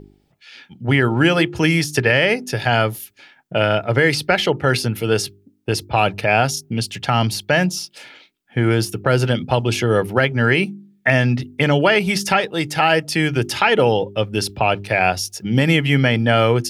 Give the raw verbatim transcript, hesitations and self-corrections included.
We are really pleased today to have uh, a very special person for this this podcast, Mister Tom Spence, who is the president and publisher of Regnery. And in a way, he's tightly tied to the title of this podcast. Many of you may know it's